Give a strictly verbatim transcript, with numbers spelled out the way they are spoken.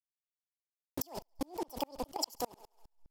Джой, не думайте говорить, дочь, что ли?